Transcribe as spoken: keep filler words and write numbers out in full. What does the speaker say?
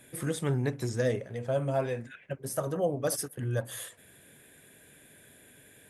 فلوس من النت ازاي يعني؟ فاهم؟ هل احنا بنستخدمه بس في ال...